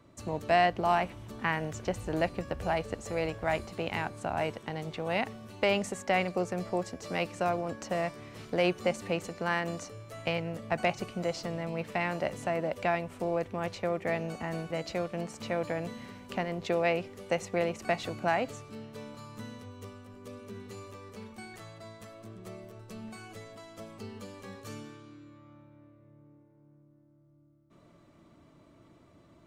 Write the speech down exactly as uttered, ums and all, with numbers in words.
It's more bird life and just the look of the place. It's really great to be outside and enjoy it. Being sustainable is important to me because I want to leave this piece of land in a better condition than we found it, so that going forward my children and their children's children can enjoy this really special place.